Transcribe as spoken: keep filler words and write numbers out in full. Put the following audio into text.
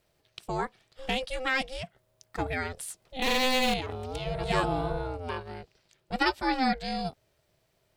Four. Thank you, Maggie. Coherence. Yay, beautiful. Yep. Love it. Without further ado,